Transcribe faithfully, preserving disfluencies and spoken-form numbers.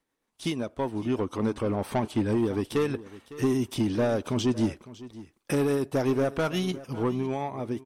Qui n'a pas voulu reconnaître l'enfant qu'il a eu avec elle et qui l'a congédié? Elle est arrivée à Paris, renouant avec